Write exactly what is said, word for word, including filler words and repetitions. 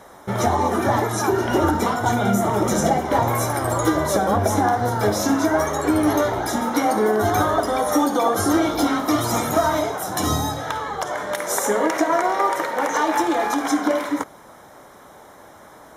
So Donald, what idea did you get?